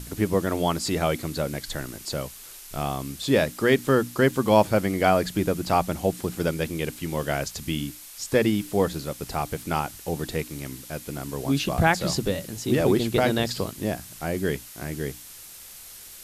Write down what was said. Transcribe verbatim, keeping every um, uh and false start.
people are going to want to see how he comes out next tournament. So, um, so yeah, great for great for golf having a guy like Spieth up the top, and hopefully for them they can get a few more guys to be steady forces up the top, if not overtaking him at the number one spot. We should spot, practice so. a bit and see yeah, if we, we can get practice. the next one. Yeah, I agree. I agree.